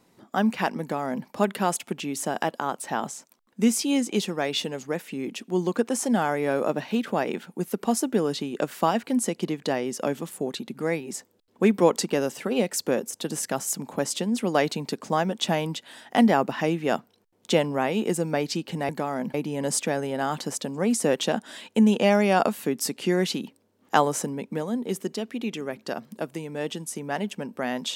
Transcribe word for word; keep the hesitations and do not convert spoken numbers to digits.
I'm Kat McGorran, podcast producer at Arts House. This year's iteration of Refuge will look at the scenario of a heatwave with the possibility of five consecutive days over forty degrees. We brought together three experts to discuss some questions relating to climate change and our behaviour. Jen Ray is a Métis Canadian Australian artist and researcher in the area of food security. Alison McMillan is the Deputy Director of the Emergency Management Branch